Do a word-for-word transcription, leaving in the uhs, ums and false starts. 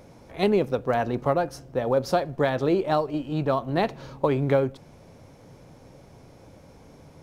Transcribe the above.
any of the Bradley products, their website bradley lee dot net, or you can go to